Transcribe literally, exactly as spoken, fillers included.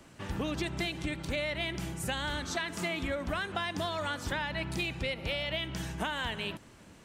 Who'd you think you're kidding? Sunshine, say you're run by morons, try to keep it hidden, honey.